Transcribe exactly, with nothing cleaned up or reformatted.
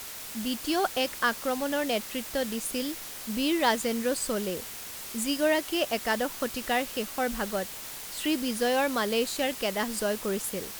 দ্বিতীয় এক আক্ৰমণৰ নেতৃত্ব দিছিল বীৰ ৰাজেন্দ্ৰ চোলে, যিগৰাকীয়ে একাদশ শতিকাৰ শেষৰ ভাগত শ্ৰীবিজয়ৰ মালয়েছিয়াৰ কেদাহ জয় কৰিছিল।